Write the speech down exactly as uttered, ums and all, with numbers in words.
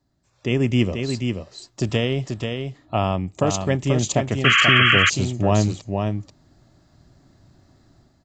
Daily Devos. Daily Devos. Today, today, um, First um, Corinthians chapter fifteen, verses one, one.